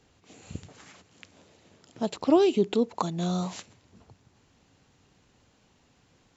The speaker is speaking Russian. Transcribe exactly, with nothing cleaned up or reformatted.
открой ютуб канал